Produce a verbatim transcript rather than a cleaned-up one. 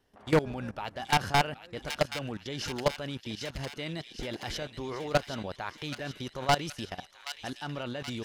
يوم بعد آخر يتقدم الجيش الوطني في جبهة هي الأشد عورة وتعقيدا في تضاريسها، الأمر الذي